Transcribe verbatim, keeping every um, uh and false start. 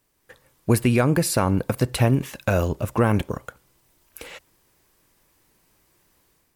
was the younger son of the tenth Earl of Grandbrook.